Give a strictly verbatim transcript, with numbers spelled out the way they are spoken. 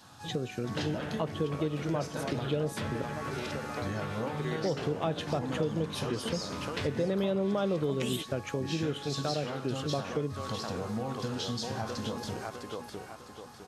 çalışıyoruz. Bugün atıyorum gece cumartesi gece canın sıkıldı. Otur aç bak çözmek istiyorsun. E deneme yanılmayla da oluyor bu işler. Çoğu giriyorsun, araştırıyorsun. Bak şöyle bir